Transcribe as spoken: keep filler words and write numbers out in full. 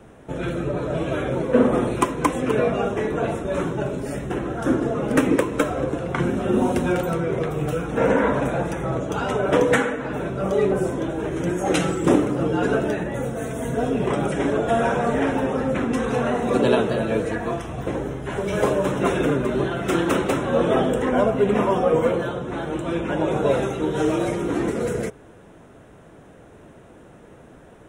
Padala ang allergy ko. Ano pwede mo ba?